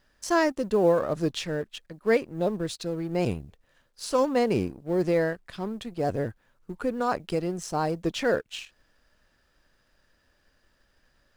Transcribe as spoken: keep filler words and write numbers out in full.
Outside the door of the church a great number still remained. So many were there come together who could not get inside the church.